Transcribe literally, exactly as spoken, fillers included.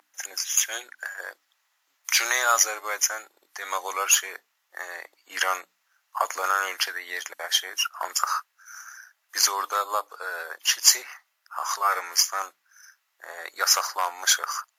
üçün Güney Azərbaycan demək olar ki, İran adlanan ölkədə yerləşir. Ancaq biz orada lap kiçik haqlarımızdan yasaqlanmışıq.